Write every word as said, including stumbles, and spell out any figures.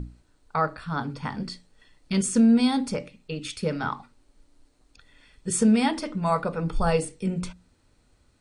our content in semantic H T M L. The semantic markup implies intent